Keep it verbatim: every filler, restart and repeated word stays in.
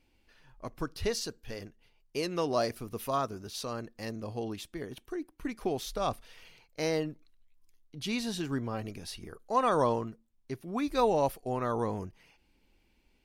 a participant in the life of the Father, the Son, and the Holy Spirit. It's pretty pretty cool stuff. And Jesus is reminding us here, on our own, if we go off on our own